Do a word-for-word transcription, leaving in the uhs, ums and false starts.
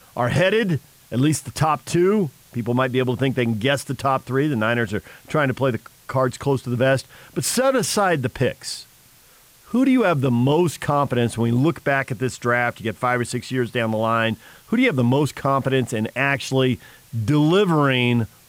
are headed, at least the top two. People might be able to think they can guess the top three. The Niners are trying to play the cards close to the vest. But set aside the picks. Who do you have the most confidence when you look back at this draft? You get five or six years down the line. Who do you have the most confidence in actually delivering